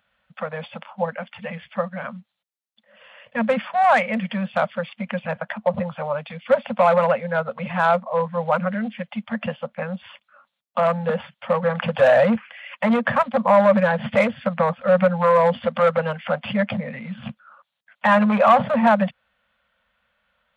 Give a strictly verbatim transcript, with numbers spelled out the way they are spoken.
for their support of today's program. Now, before I introduce our first speakers, I have a couple of things I want to do. First of all, I want to let you know that we have over one hundred fifty participants on this program today, and you come from all over the United States, from both urban, rural, suburban, and frontier communities. And we also have